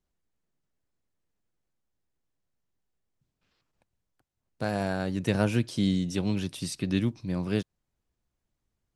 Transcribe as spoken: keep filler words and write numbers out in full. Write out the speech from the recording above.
Bah, il y a des rageux qui diront que j'utilise que des loupes, mais en vrai,